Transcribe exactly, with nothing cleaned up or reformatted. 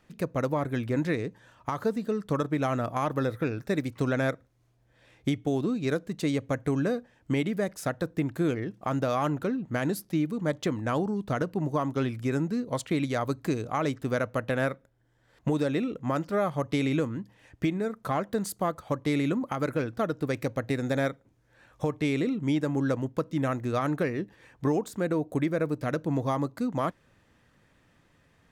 ப்படுவார்கள் என்று அகதிகள் தொடர்பிலான ஆர்வலர்கள் தெரிவித்துள்ளனர். இப்போது இரத்து செய்யப்பட்டுள்ள மெடிவேக் சட்டத்தின் கீழ் அந்த ஆண்கள் மனுஸ் தீவு மற்றும் நௌரு தடுப்பு முகாம்களில் இருந்து ஆஸ்திரேலியாவுக்கு அழைத்து வரப்பட்டனர். முதலில் மந்த்ரா ஹோட்டலிலும் பின்னர் கால்டன்ஸ்பார்க் ஹோட்டலிலும் அவர்கள் தடுத்து வைக்கப்பட்டிருந்தனர். ஹோட்டலில் மீதமுள்ள முப்பத்தி நான்கு ஆண்கள் புரோட்ஸ்மெடோ குடிவரவு தடுப்பு முகாமுக்கு மா